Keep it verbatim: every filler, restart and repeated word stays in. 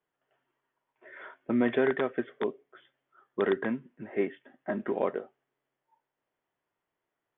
The majority of his works were written in haste and to order.